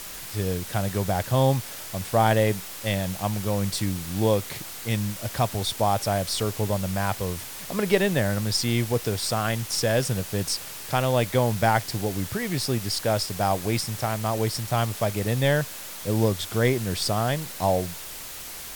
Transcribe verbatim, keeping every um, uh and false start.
to kind of go back home on Friday, and I'm going to look in a couple spots I have circled on the map of, I'm going to get in there and I'm going to see what the sign says, and if it's kind of like going back to what we previously discussed about wasting time, not wasting time. If I get in there, it looks great and there's sign, I'll